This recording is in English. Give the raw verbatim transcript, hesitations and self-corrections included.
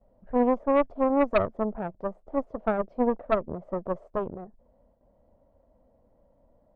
Previously obtained results in practice testified to the correctness of this statement.